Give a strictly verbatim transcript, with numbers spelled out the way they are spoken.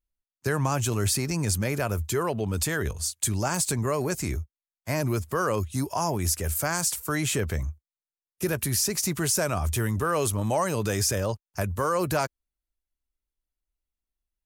Their modular seating is made out of durable materials to last and grow with you. And with Burrow, you always get fast, free shipping. Get up to sixty percent off during Burrow's Memorial Day sale at burrow dot com.